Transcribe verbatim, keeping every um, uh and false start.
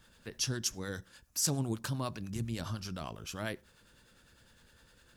at church where someone would come up and give me a hundred dollars, right?